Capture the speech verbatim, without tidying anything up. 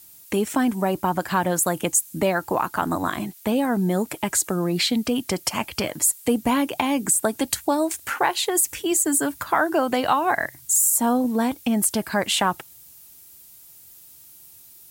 They find ripe avocados like it's their guac on the line. They are milk expiration date detectives. They bag eggs like the twelve precious pieces of cargo they are. So let Instacart shop